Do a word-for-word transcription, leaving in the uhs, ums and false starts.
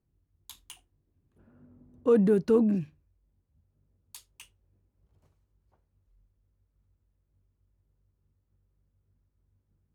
Odò tó gùn.